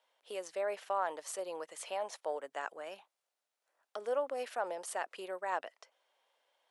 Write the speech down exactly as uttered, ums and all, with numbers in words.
He is very fond of sitting with his hands folded that way. A little way from him sat Peter Rabbit.